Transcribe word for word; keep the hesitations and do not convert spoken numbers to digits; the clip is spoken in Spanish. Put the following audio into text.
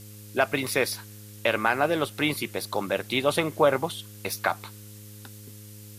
La princesa, hermana de los príncipes convertidos en cuervos, escapa.